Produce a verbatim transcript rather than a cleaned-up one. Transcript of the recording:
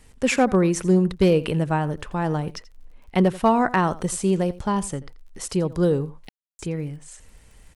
The shrubberies loomed big in the violet twilight, and afar out the sea lay placid, steel blue, and mysterious.